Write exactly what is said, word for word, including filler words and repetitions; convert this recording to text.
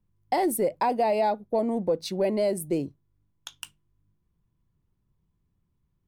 Eze agaghị akwụkwọ n'ụbọchị Wenesde.